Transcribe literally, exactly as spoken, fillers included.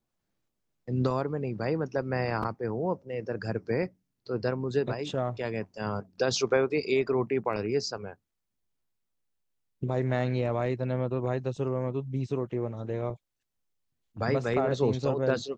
इंदौर में नहीं भाई, मतलब मैं यहाँ पे हूँ अपने इधर घर पे। तो इधर मुझे भाई अच्छा। क्या कहते हैं, दस रुपए की एक रोटी पड़ रही है इस समय। भाई महंगी है भाई, इतने में तो भाई दस रुपए में तो बीस रोटी बना देगा। भाई बस भाई मैं साढ़े तीन सोचता सौ हूँ रुपये दस